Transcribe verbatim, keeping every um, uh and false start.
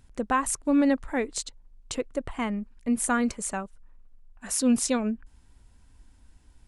The Basque woman approached, took the pen, and signed herself, Asuncion.